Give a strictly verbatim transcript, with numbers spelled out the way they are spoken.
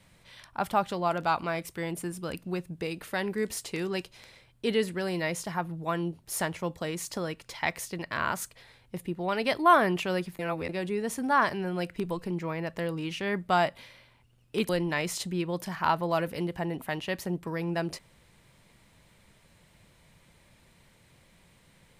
I've talked a lot about my experiences like with big friend groups too. Like it is really nice to have one central place to like text and ask if people want to get lunch or like if they want to go do this and that, and then like people can join at their leisure. But it's really nice to be able to have a lot of independent friendships and bring them to